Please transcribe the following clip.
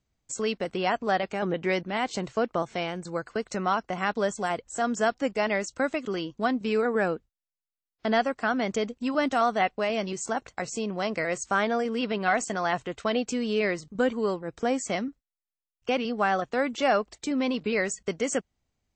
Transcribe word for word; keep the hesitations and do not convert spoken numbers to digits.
sleep at the Atletico Madrid match, and football fans were quick to mock the hapless lad. Sums up the Gunners perfectly, one viewer wrote. Another commented, "You went all that way and you slept." Arsene Wenger is finally leaving Arsenal after twenty-two years, but who will replace him? Getty, while a third joked, "Too many beers, the disappointment